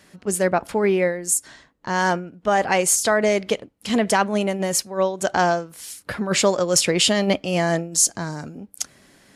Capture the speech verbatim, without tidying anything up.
Was there about four years. Um, but I started get, kind of dabbling in this world of commercial illustration and um,